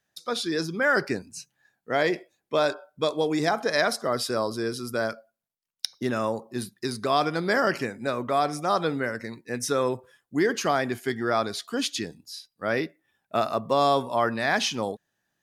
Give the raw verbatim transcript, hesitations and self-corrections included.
especially as Americans, right? But but what we have to ask ourselves is, is that, you know, is is God an American? No, God is not an American. And so we're trying to figure out as Christians, right, uh, above our national